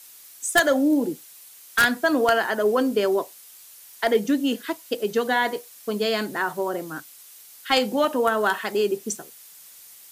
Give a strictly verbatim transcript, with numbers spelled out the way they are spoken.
saɗa wuuri an tan wala aɗa wonde woɓɓe aɗa jogii hakke e jogaade ko njeyanɗaa hoore ma hay gooto waawa haɗeede kisal